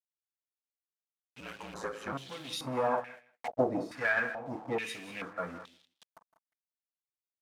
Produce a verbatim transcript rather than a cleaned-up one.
La concepción policía judicial difiere según el país.